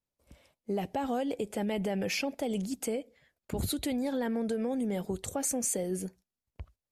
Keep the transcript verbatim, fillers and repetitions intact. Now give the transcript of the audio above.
La parole est à Madame Chantal Guittet, pour soutenir l'amendement numéro trois cent seize.